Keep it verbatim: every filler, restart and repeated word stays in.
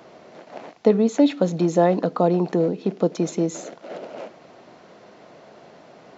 The research was designed according to hypothesis.